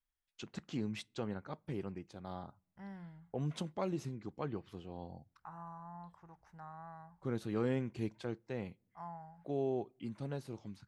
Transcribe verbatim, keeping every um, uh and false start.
좀 특히 음식점이나 카페 이런 데 있잖아. 음. 엄청 빨리 생기고 빨리 없어져. 아, 그렇구나. 그래서 여행 계획 짤 때 어. 꼭 인터넷으로 검색